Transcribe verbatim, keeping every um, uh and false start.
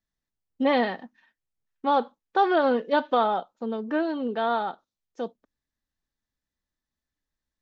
ねえ。まあ、多分、やっぱ、その軍が、ちょっ